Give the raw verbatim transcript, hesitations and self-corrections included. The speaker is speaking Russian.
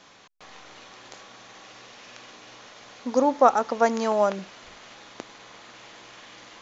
группа aquaneon